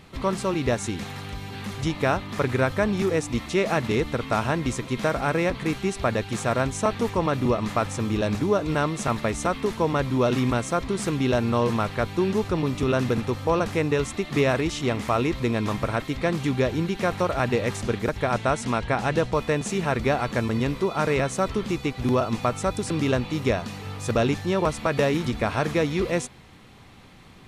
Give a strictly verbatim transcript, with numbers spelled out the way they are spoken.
konsolidasi. Jika pergerakan U S D C A D tertahan di sekitar area kritis pada kisaran satu koma dua empat sembilan dua enam sampai satu koma dua lima satu sembilan nol, maka tunggu kemunculan bentuk pola candlestick bearish yang valid dengan memperhatikan juga indikator A D X bergerak ke atas, maka ada potensi harga akan menyentuh area satu titik dua empat satu sembilan tiga. Sebaliknya waspadai jika harga U S